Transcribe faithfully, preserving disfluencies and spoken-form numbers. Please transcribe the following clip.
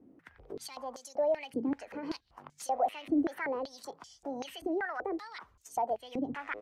小姐姐就多用了几张止疼汗，结果三清对象来了一句：“你一次性用了我半包啊！”小姐姐有点尴尬。